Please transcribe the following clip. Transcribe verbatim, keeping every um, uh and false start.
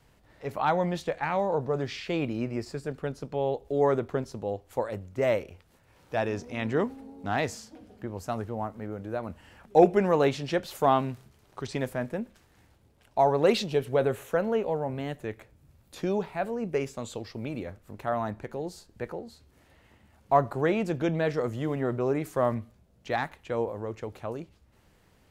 If I were Mister Auer or Brother Shady, the assistant principal or the principal for a day. That is Andrew. Nice. People sound like people want, maybe want to do that one. Open relationships from Christina Fenton. Are relationships, whether friendly or romantic, too heavily based on social media? From Caroline Pickles. Pickles. Are grades a good measure of you and your ability? From Jack, Joe Arocho Kelly.